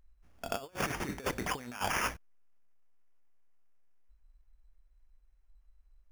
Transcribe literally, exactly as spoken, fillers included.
Uh, let's just keep that between us.